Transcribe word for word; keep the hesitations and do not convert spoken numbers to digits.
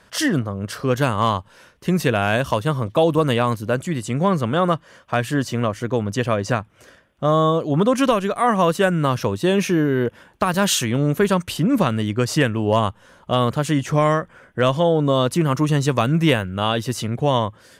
智能车站啊，听起来好像很高端的样子，但具体情况怎么样呢？还是请老师给我们介绍一下。呃，我们都知道这个二号线呢，首先是大家使用非常频繁的一个线路啊，嗯、呃，它是一圈，然后呢，经常出现一些晚点呐、啊，一些情况。